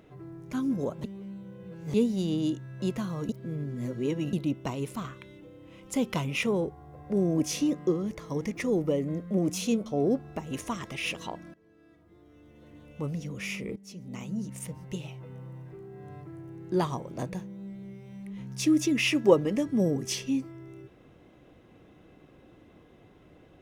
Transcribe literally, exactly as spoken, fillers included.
当我也以一道嗯为一缕白发，在感受母亲额头的皱纹，母亲头白发的时候，我们有时竟难以分辨，老了的究竟是我们的母亲，